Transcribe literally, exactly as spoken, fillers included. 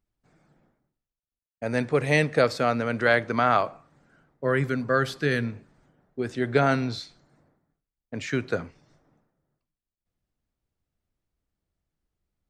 and then put handcuffs on them and drag them out, or even burst in with your guns and shoot them.